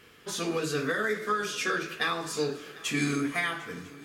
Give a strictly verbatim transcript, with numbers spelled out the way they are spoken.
So it was the very first church council to happen.